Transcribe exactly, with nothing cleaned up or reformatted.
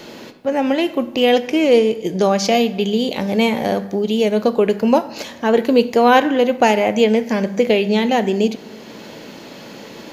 അപ്പോൾ നമ്മൾ ഈ കുട്ടികൾക്ക് ദോശ, ഇഡ്ഡലി, അങ്ങനെ പൂരി അതൊക്കെ കൊടുക്കുമ്പോൾ അവർക്ക് മിക്കവാറും ഉള്ളൊരു പരാതിയാണ് തണുത്ത് കഴിഞ്ഞാൽ അതിന്